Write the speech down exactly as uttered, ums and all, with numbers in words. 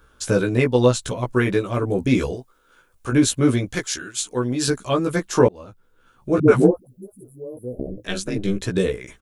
that enable us to operate an automobile, produce moving pictures or music on the Victrola, whatever, as they do today.